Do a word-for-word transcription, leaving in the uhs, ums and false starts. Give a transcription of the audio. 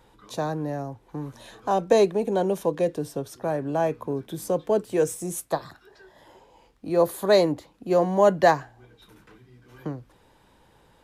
channel. Hmm. I beg, make una no forget to subscribe, like, oh, to support your sister, your friend, your mother. Hmm.